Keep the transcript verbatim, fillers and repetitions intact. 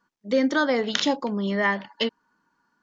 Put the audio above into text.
Dentro de dicha comunidad, el